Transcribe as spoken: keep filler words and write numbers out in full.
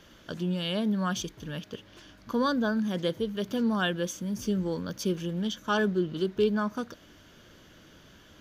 dünyaya nümayiş etdirməkdir. Komandanın hədəfi Vətən müharibəsinin simvoluna çevrilmiş Xarı bülbülü beynəlxalq